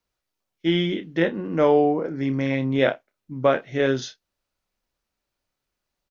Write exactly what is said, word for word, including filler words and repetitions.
He didn't know the man yet, but his